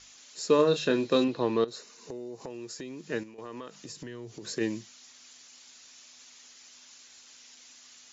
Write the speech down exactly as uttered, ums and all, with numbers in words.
Sir Shenton Thomas, Ho Hong Sing, and Muhammad Ismail Hussain.